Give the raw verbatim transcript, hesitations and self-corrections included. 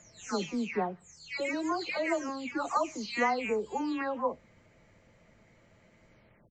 Noticias. Tenemos el anuncio oficial de un nuevo